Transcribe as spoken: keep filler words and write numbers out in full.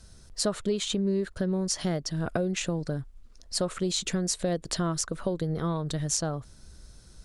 Softly she moved Clemence's head to her own shoulder. Softly she transferred the task of holding the arm to herself.